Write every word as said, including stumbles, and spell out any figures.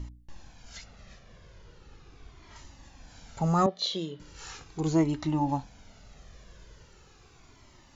Помолчи, грузовик Лева.